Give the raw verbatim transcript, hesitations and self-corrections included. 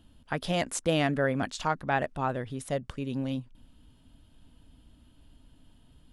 "I can't stand very much talk about it, Father," he said pleadingly.